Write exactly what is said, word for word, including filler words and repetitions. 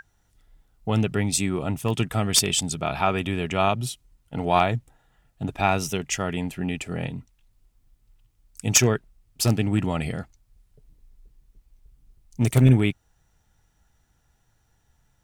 One that brings you unfiltered conversations about how they do their jobs and why, and the paths they're charting through new terrain. In short, something we'd want to hear. In the coming week,